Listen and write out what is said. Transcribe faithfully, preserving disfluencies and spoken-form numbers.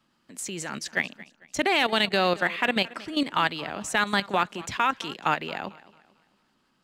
it sees on screen. Today I want to go over how to make clean audio sound like walkie-talkie audio.